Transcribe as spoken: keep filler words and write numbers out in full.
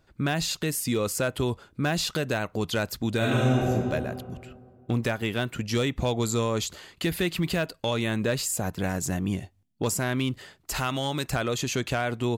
مشق سیاست و مشق در قدرت بودن خوب بلد بود. اون دقیقاً تو جایی پا گذاشت که فکر میکرد آیندهش صدر اعظمیه. واسه همین تمام تلاششو کرد و